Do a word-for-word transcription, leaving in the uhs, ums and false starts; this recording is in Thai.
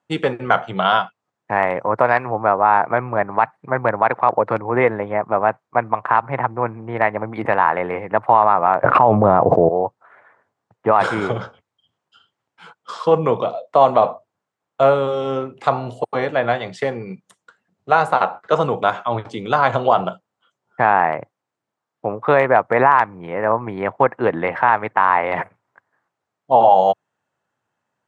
ที่เป็นแมปหิมะใช่โอ้ตอนนั้นผมแบบว่ามันเหมือนวัดมันเหมือนวัดความอดทนผู้เล่นอะไรเงี้ยแบบว่ามันบังคับให้ทำนู่นนี่นั่นยังไม่มีอิสระเลยเลยแล้วพอมาว่าเข้าเมืองโอ้โหยอดที่โคตรหนุกอะตอนแบบเออทำเควสอะไรนะอย่างเช่นล่าสัตว์ก็สนุกนะเอาจริงๆล่าทั้งวันอะใช่ผมเคยแบบไปล่าหมีแล้วหมีโคตรอื่นเลยฆ่าไม่ตายอะอ๋อ